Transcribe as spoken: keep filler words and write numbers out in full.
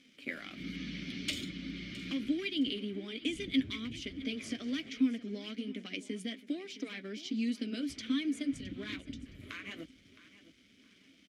care of. Avoiding eighty-one isn't an option thanks to electronic logging devices that force drivers to use the most time-sensitive route. I have a